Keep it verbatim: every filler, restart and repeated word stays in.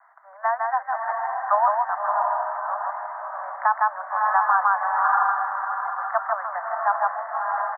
La ira sobre todo está producido en el cambio de la marcha. Hay que aprovechar que cambia mucho.